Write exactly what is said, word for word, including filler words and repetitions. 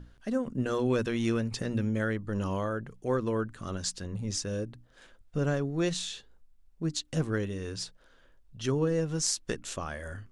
"I don't know whether you intend to marry Bernard or Lord Coniston," he said, "but I wish, whichever it is, joy of a Spitfire."